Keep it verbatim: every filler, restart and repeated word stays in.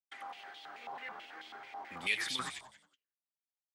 Und jetzt muss ich